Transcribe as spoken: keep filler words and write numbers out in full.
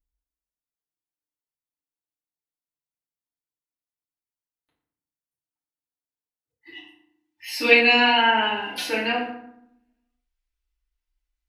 Suena, suena